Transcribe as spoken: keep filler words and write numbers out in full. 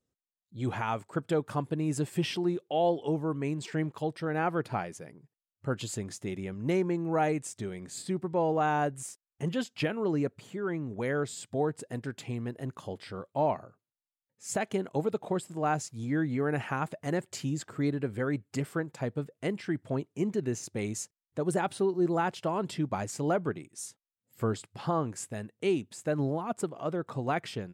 You have crypto companies officially all over mainstream culture and advertising, purchasing stadium naming rights, doing Super Bowl ads, and just generally appearing where sports, entertainment, and culture are. Second, over the course of the last year, year and a half, N F Ts created a very different type of entry point into this space that was absolutely latched onto by celebrities. First punks, then apes, then lots of other collections,